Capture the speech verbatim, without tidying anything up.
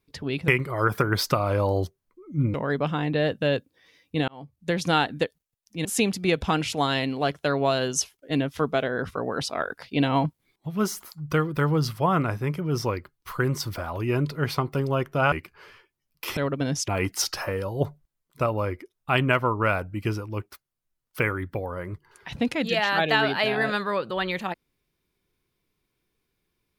tweak King Arthur style story behind it that, you know, there's not there, you know, seemed to be a punchline like there was in a For Better For Worse arc, you know. What was there there was one, I think it was like Prince Valiant or something like that, like there would have been a Knight's Tale that like I never read because it looked very boring. I think I did yeah, try to that, read that. I remember what the one you're talking